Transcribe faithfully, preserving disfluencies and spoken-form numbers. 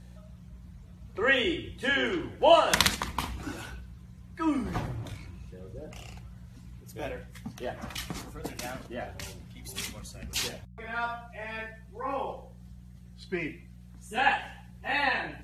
Three, two, one. It's better. Yeah. Further down. Yeah. Keeps it more sideways. Yeah. Get out and roll. Speed. Set. And.